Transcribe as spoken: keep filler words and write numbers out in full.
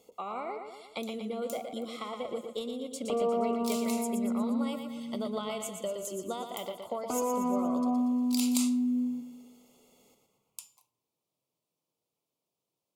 are, and you know that you have it within you to make a great difference in your own life and the lives of those you love, and of course, the world.